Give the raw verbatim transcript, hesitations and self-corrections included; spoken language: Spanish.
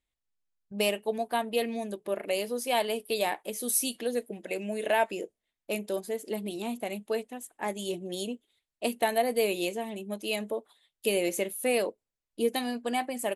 ver cómo cambia el mundo por redes sociales, que ya esos ciclos se cumplen muy rápido. Entonces, las niñas están expuestas a diez mil estándares de belleza al mismo tiempo, que debe ser feo. Y eso también me pone a pensar